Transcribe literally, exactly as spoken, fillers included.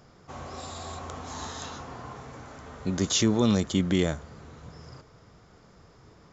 да чего на тебе